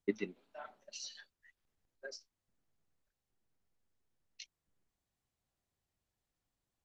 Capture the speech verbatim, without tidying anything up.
الدنيا.